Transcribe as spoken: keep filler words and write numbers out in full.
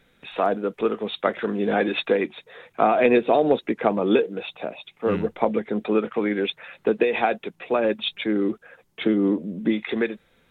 side of the political spectrum in the United States. Uh, and it's almost become a litmus test for mm. Republican political leaders that they had to pledge to to be committed